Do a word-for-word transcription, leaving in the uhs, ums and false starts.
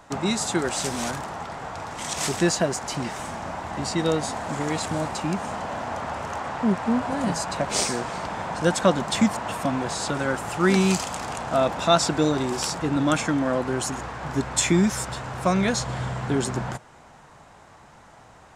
These two are similar, but this has teeth. You see those very small teeth? Mm-hmm. It's texture. So that's called a toothed fungus. So there are three uh, possibilities in the mushroom world. There's the, the toothed fungus, there's the